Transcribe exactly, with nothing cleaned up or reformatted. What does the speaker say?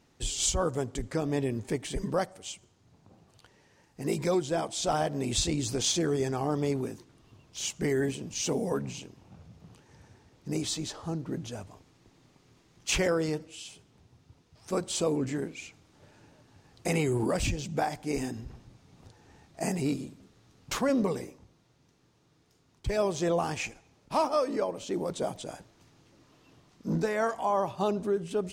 servant to come in and fix him breakfast. And he goes outside and he sees the Syrian army with spears and swords. And he sees hundreds of them. Chariots, foot soldiers. And he rushes back in. And he, trembling, tells Elisha, oh, you ought to see what's outside. There are hundreds of